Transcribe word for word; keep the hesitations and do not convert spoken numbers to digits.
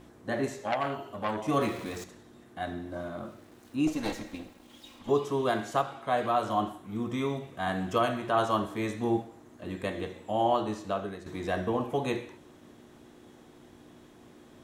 That is all about your request. And uh, easy recipe. Go through and subscribe us on YouTube and join with us on Facebook, and you can get all these lovely recipes. And don't forget